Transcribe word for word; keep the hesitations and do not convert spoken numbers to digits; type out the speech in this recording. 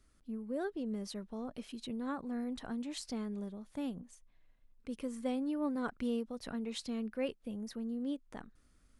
You will be miserable if you do not learn to understand little things, because then you will not be able to understand great things when you meet them.